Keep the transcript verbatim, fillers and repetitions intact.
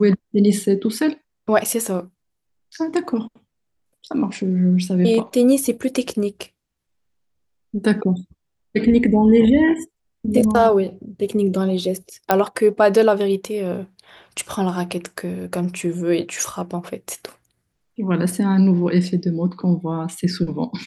jouer le tennis euh, tout seul? Ouais, c'est ça. Ah, d'accord. Ça marche, je ne savais Et pas. tennis, c'est plus technique. D'accord. Technique dans les gestes? C'est ça, Dans- oui, technique dans les gestes. Alors que paddle, la vérité, euh, tu prends la raquette que, comme tu veux et tu frappes en fait, c'est tout. Voilà, c'est un nouveau effet de mode qu'on voit assez souvent.